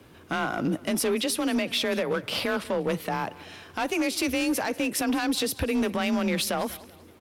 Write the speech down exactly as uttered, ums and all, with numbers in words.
Um, and so we just want to make sure that we're careful with that. I think there's two things. I think sometimes just putting the blame on yourself